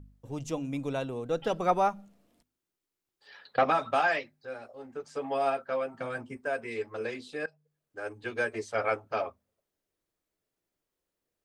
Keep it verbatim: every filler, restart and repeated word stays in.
hujung minggu lalu. Doktor, apa khabar? Khabar baik uh, untuk semua kawan-kawan kita di Malaysia dan juga di serantau.